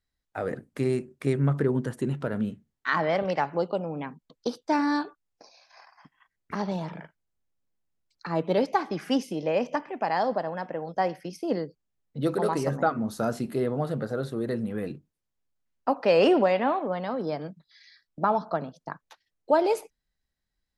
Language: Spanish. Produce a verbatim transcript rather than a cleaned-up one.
A ver, ¿qué, qué más preguntas tienes para mí? A ver, mira, voy con una. Esta, a ver. Ay, pero esta es difícil, ¿eh? ¿Estás preparado para una pregunta difícil? Yo O creo que más ya o menos. estamos, así que vamos a empezar a subir el nivel. Ok, bueno, bueno, bien. Vamos con esta. ¿Cuál es